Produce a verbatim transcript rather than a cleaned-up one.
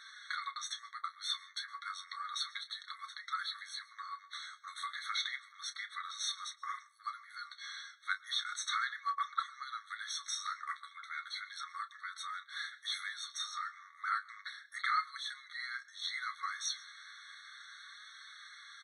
Gerade das Thema Begrüßung und Thema Personal, dass wirklich die Leute die gleiche Vision haben und auch wirklich verstehen, worum es geht, weil das ist so das A und O bei dem Event. Wenn ich als Teilnehmer ankomme, dann will ich sozusagen abgeholt werden, ich will in dieser Markenwelt sein, ich will sozusagen merken, egal wo ich hingehe, jeder weiß,